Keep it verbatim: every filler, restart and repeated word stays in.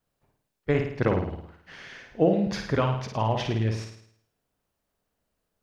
Petro. Und gerade anschliessend